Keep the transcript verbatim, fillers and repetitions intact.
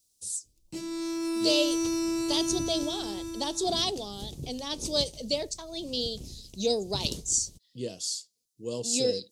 They, that's what they want. That's what I want. And that's what they're telling me. You're right. Yes. Well said. You're,